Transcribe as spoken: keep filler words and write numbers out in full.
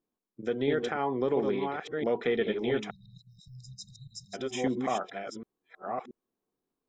The Neartown Little League, located in Neartown, at Chew Park, has